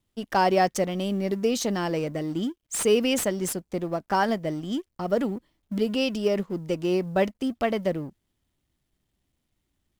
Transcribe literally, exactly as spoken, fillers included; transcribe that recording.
ಈ ಕಾರ್ಯಾಚರಣೆ ನಿರ್ದೇಶನಾಲಯದಲ್ಲಿ ಸೇವೆ ಸಲ್ಲಿಸುತ್ತಿರುವ ಕಾಲದಲ್ಲಿ ಅವರು ಬ್ರಿಗೇಡಿಯರ್ ಹುದ್ದೆಗೆ ಬಡ್ತಿ ಪಡೆದರು.